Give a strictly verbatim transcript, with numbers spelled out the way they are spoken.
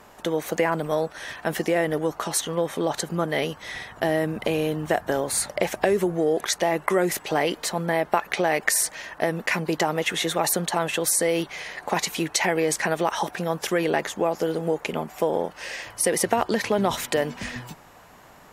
for the animal and for the owner will cost an awful lot of money um, in vet bills. If overwalked, their growth plate on their back legs um, can be damaged, which is why sometimes you'll see quite a few terriers kind of like hopping on three legs rather than walking on four. So it's about little and often.